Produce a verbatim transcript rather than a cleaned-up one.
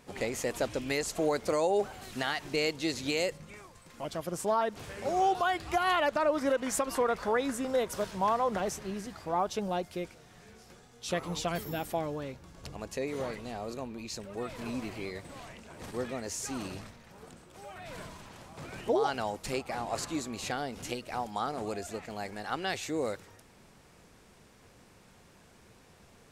Okay, sets up the miss forward throw. Not dead just yet. Watch out for the slide. Oh my God, I thought it was gonna be some sort of crazy mix, but Mono, nice and easy, crouching light kick, checking Shine from that far away. I'm gonna tell you right now, there's gonna be some work needed here. We're gonna see Mono take out, excuse me, Shine take out Mono, what it's looking like, man. I'm not sure.